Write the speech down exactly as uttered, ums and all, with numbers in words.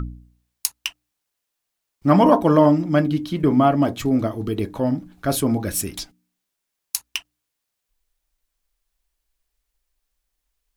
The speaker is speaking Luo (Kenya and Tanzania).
Ng'ama orwako long' man gi kido mar machunga obedo e kom ka somo gaset.